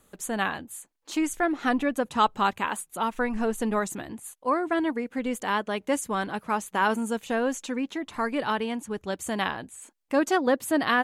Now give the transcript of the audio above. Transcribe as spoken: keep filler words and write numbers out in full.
and ads. Choose from hundreds of top podcasts offering host endorsements, or run a reproduced ad like this one across thousands of shows to reach your target audience with Libsyn Ads. Go to libsyn ads